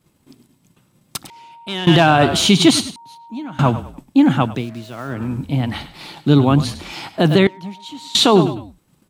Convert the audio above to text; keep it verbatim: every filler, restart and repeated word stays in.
And uh, she's just, you know how you know how babies are and, and little ones. Uh, they're they're just so